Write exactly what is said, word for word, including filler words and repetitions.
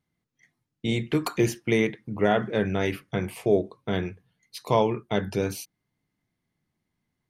He took his plate, grabbed a knife and fork, and scowled at us.